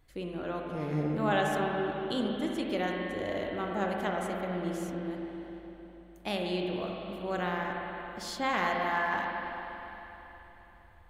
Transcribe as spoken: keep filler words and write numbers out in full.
kvinnor och mm. några som inte tycker att man behöver kalla sig feminism är ju då våra kära